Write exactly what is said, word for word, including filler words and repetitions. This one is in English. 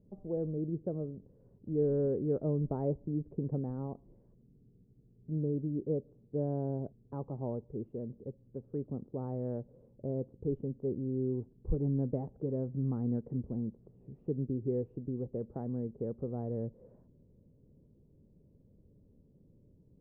where maybe some of your your own biases can come out. Maybe it's the alcoholic patients, it's the frequent flyer, it's patients that you put in the basket of minor complaints, shouldn't be here, should be with their primary care provider.